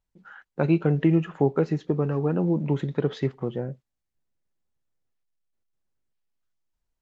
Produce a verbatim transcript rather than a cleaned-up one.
ताकि कंटिन्यू जो फोकस इस पे बना हुआ है ना वो दूसरी तरफ शिफ्ट हो जाए।